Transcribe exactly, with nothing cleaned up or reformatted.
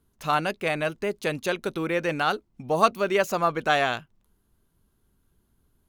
ਸਥਾਨਕ ਕੇਨਲ 'ਤੇ ਚੰਚਲ ਕਤੂਰੇ ਦੇ ਨਾਲ ਬਹੁਤ ਵਧੀਆ ਸਮਾਂ ਬਿਤਾਇਆ।